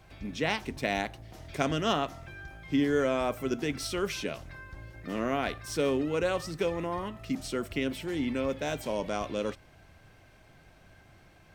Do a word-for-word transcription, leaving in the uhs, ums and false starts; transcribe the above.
and Jack Attack coming up here uh, for the big surf show. All right, so what else is going on? Keep surf cams free. You know what that's all about. Let our